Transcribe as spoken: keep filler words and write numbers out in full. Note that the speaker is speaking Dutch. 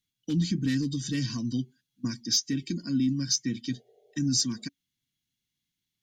Ongebreidelde vrijhandel maakt de sterken alleen maar sterker en de zwakken.